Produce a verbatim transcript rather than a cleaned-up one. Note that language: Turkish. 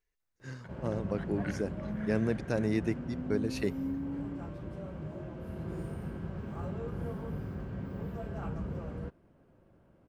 Ha, bak o güzel. Yanına bir tane yedekleyip böyle şey.